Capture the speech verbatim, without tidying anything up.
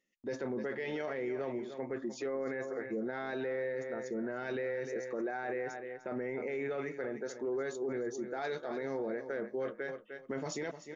Desde muy pequeño he ido a muchas competiciones regionales, nacionales, escolares. También he ido a diferentes clubes universitarios también a jugar este deporte. Me fascina